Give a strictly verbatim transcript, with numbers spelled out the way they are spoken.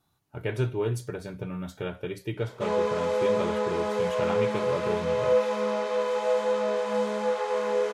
Aquests atuells presenten unes característiques que els diferencien de les produccions ceràmiques d'altres indrets.